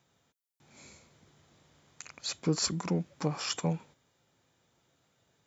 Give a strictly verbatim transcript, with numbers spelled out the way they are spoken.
спецгруппа что